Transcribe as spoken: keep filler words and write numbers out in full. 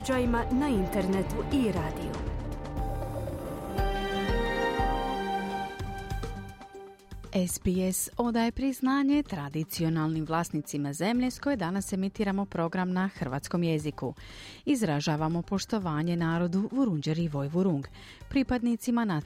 Čajima na internetu i radiju. S B S odaje priznanje tradicionalnim vlasnicima zemlje s koje danas emitiramo program na hrvatskom jeziku. Izražavamo poštovanje narodu Vurundjeri Woi Wurrung, pripadnicima